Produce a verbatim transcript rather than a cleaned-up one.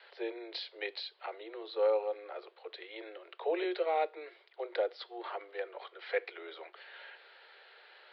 sind mit Aminosäuren, also Proteinen und Kohlenhydraten, und dazu haben wir noch eine Fettlösung.